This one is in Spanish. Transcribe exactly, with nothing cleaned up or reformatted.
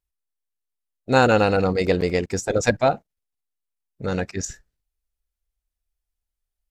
No, no, no, no, no, Miguel, Miguel, que usted no sepa. No, no, que usted.